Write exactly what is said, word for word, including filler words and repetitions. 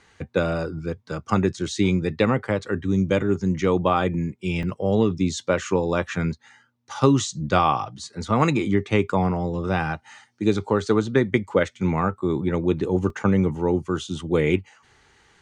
uh, that uh, pundits are seeing that Democrats are doing better than Joe Biden in all of these special elections post-Dobbs. And so I want to get your take on all of that because, of course, there was a big, big question mark, you know, with the overturning of Roe versus Wade.